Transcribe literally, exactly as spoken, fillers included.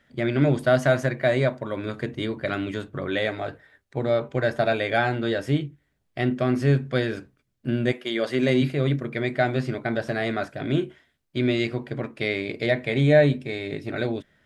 Y a mí no me gustaba estar cerca de ella por lo mismo que te digo, que eran muchos problemas, por, por estar alegando y así. Entonces, pues, mm, de que yo sí le dije, oye, ¿por qué me cambias si no cambiaste a nadie más que a mí? Y me dijo que porque ella quería y que si no le gustaba.